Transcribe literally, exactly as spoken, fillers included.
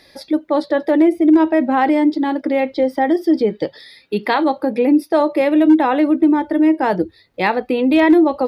First look పోస్టర్తోనే సినిమాపై భారీ అంచనాలు క్రియేట్ చేశాడు సుజిత్. ఇక ఒక్క గ్లిమ్స్తో కేవలం టాలీవుడ్ని మాత్రమే కాదు యావత్ ఇండియాను ఒక